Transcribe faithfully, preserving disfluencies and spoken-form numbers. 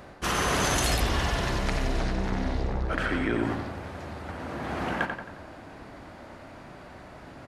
But for you,